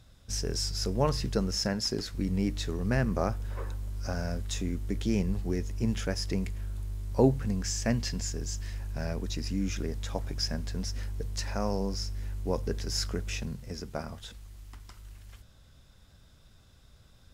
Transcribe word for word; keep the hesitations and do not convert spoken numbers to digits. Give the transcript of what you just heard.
So once you've done the senses, we need to remember uh, to begin with interesting opening sentences, uh, which is usually a topic sentence that tells what the description is about.